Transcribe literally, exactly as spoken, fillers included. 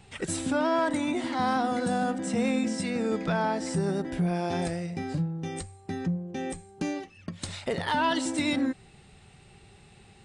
It's funny how love takes you by surprise, and I just didn't